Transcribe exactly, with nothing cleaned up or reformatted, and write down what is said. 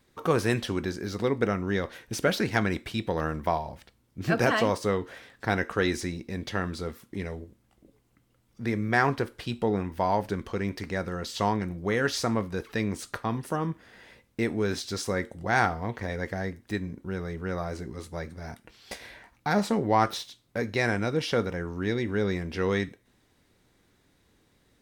what goes into it is, is a little bit unreal, especially how many people are involved. Okay. That's also kind of crazy in terms of, you know, the amount of people involved in putting together a song and where some of the things come from. It was just like, wow, okay, like I didn't really realize it was like that. I also watched, again, another show that I really, really enjoyed.